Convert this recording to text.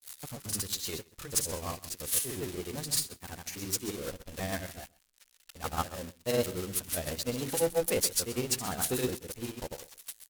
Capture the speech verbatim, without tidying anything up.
Institute Principal Architect of two units, the countries of Europe and America. In our home bedroom furnished nearly four-fifths of the entire food of the people,